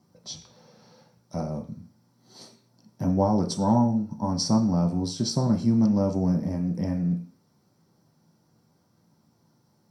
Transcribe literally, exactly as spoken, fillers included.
Um, and while it's wrong on some levels, just on a human level and, and, and